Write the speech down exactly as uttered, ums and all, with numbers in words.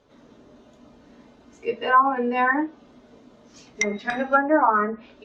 Just get that all in there. Then turn the blender on.